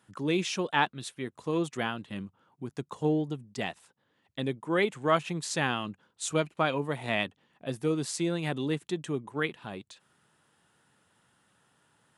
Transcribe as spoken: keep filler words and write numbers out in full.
glacial atmosphere closed round him with the cold of death, and a great rushing sound swept by overhead as though the ceiling had lifted to a great height.